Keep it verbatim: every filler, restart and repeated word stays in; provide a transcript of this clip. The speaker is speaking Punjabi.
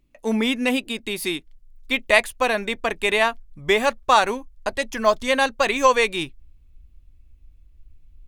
ਉਮੀਦ ਨਹੀਂ ਕੀਤੀ ਸੀ ਕਿ ਟੈਕਸ ਭਰਨ ਦੀ ਪ੍ਰਕਿਰਿਆ ਬੇਹੱਦ ਭਾਰੂ ਅਤੇ ਚੁਣੌਤੀਆਂ ਨਾਲ ਭਰੀ ਹੋਵੇਗੀ।